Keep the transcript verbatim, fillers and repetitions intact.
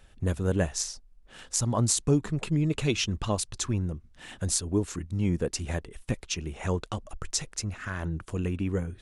Nevertheless, some unspoken communication passed between them, and Sir Wilfrid knew that he had effectually held up a protecting hand for Lady Rose.